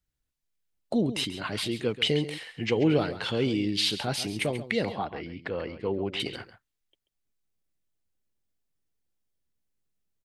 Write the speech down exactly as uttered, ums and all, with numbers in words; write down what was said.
固体呢，还是一个偏柔软，可以使它形状变化的一个一个物体呢？